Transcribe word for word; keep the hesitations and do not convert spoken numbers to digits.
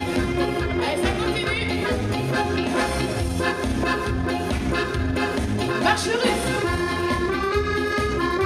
Allez, ça continue. Marche russe.